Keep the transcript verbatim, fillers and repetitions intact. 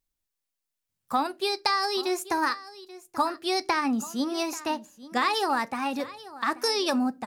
コンピューターウイルスとは、コンピューターに侵入して害を与える悪意を持った